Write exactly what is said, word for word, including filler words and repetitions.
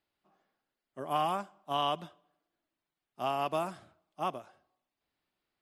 Or ah, ab, abba, abba.